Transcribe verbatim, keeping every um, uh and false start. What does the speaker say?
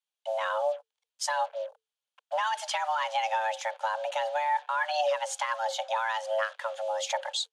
No. So, no, it's a terrible idea to go to a strip club because we already have established that Yara is not comfortable with strippers.